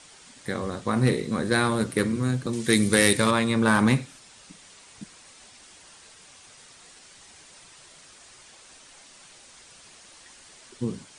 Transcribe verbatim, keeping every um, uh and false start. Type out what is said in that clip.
kiểu là quan hệ ngoại giao là kiếm công trình về cho anh em làm ấy. Ui,